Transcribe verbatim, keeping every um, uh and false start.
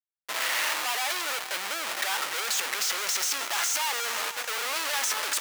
Para ir en busca de eso que se necesita salen hormigas